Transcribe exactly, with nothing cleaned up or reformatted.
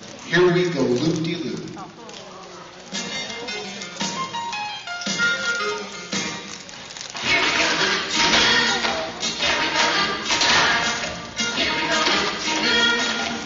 Here we go, loop-de-loop.